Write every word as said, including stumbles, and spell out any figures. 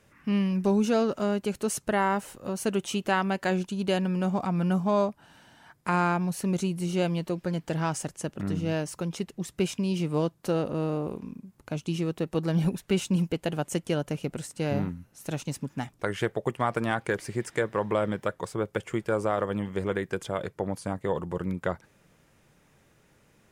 Hmm, bohužel těchto zpráv se dočítáme každý den mnoho a mnoho a musím říct, že mě to úplně trhá srdce, protože hmm. skončit úspěšný život, každý život je podle mě úspěšný v dvaceti pěti letech je prostě hmm. strašně smutné. Takže pokud máte nějaké psychické problémy, tak o sebe pečujte a zároveň vyhledejte třeba i pomoc nějakého odborníka.